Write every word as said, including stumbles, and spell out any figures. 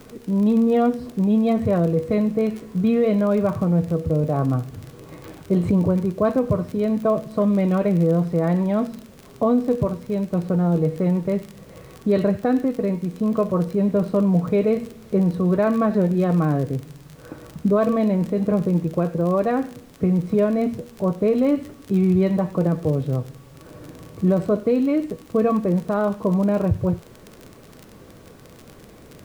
niños, niñas y adolescentes viven hoy bajo nuestro programa. El cincuenta y cuatro por ciento son menores de doce años, once por ciento son adolescentes y el restante treinta y cinco por ciento son mujeres, en su gran mayoría madres. Duermen en centros veinticuatro horas, pensiones, hoteles y viviendas con apoyo. Los hoteles fueron pensados como una respuesta